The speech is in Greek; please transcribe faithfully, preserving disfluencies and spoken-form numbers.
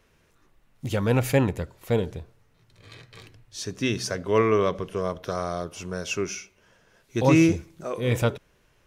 Για μένα φαίνεται. φαίνεται. Σε τι, στα γκολ από, το, από τα, τους μεσούς? Γιατί... Όχι. Ε, θα,